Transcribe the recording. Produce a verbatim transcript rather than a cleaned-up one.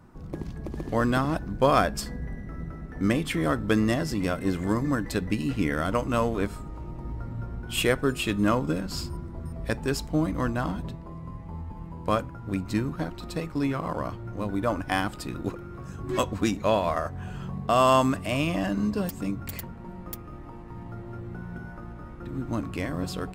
or not, but Matriarch Benezia is rumored to be here. I don't know if Shepard should know this at this point or not, but we do have to take Liara. Well, we don't have to, but we are. Um, and I think... do we want Garrus or